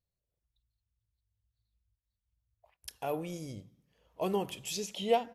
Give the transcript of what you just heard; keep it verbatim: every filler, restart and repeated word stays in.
Ah oui. Oh non, tu, tu sais ce qu'il y a?